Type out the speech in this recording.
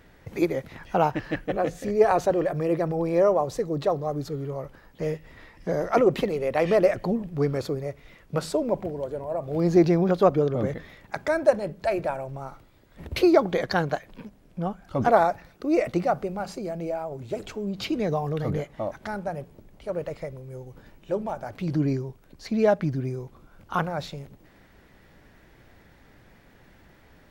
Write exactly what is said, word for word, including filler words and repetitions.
နေတယ်ဟာလားအဲ့စီးရီးယားအာဆတ်တို့လည်းအမေရိကန်မဝင်ရတော့ပါဘူးစစ်ကိုကြောက်သွားပြီဆိုပြီးတော့လေအဲ့လိုဖြစ်နေတယ်ဒါပေမဲ့လည်းအခုဝင်မယ်ဆိုရင်လည်းမစုံမပို့တော့ကျွန်တော်ကတော့မဝင်စေချင်ဘူးဆိုတော့ပြောသလိုပဲအကန့်အသတ်နဲ့တိုက်တာတော့မှထိရောက်တဲ့အကန့်အသတ်နော်အဲ့ဒါသူရဲ့အဓိကပင်မစစ်ရန်တရားကိုရိုက်ချိုးပြီးချိနေကောင်လုပ်နိုင်တဲ့အကန့်အသတ်နဲ့ထိရောက်တဲ့တိုက်ခိုက်မှုမျိုးကိုလုံးဝသာပြည်သူတွေကိုစီးရီးယားပြည်သူတွေကိုအာဏာရှင်